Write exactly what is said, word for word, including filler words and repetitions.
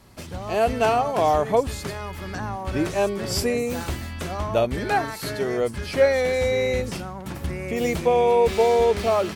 And now our host, the M C, the master of chains, Filippo Boltaggio.